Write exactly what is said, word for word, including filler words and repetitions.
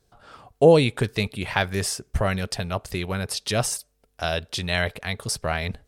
Or you could think you have this peroneal tendinopathy when it's just a generic ankle sprain